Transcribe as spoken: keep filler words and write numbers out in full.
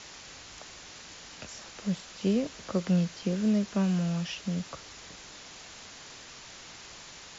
запусти когнитивный помощник